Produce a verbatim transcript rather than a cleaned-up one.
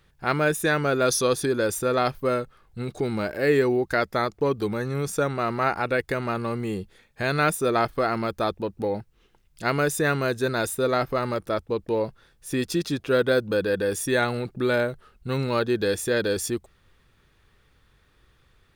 Ame sia ame le sɔsɔe le se la ƒe ŋkume, eye wo katã kpɔ domenyusẽ mama aɖeke manɔmii hena se la ƒe ametakpɔkpɔ. Ame sia ame dze na se la ƒe ametakpɔkpɔ si tsi tsitre ɖe gbeɖeɖe sia ŋu kple nuŋlɔɖi ɖe sia ɖe si